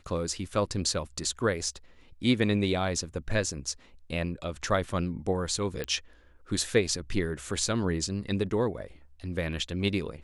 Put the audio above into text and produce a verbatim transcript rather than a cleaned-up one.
clothes, he felt himself disgraced, even in the eyes of the peasants and of Trifon Borisovich, whose face appeared for some reason in the doorway and vanished immediately.